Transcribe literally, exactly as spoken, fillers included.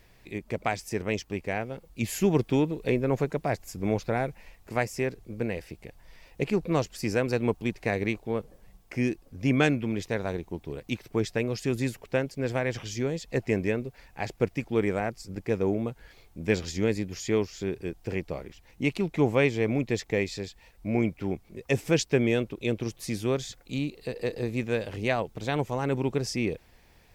capaz de ser bem explicada e, sobretudo, ainda não foi capaz de se demonstrar que vai ser benéfica. Aquilo que nós precisamos é de uma política agrícola que dimane do Ministério da Agricultura e que depois tenha os seus executantes nas várias regiões, atendendo às particularidades de cada uma das regiões e dos seus uh, territórios. E aquilo que eu vejo é muitas queixas, muito afastamento entre os decisores e a, a, a vida real, para já não falar na burocracia.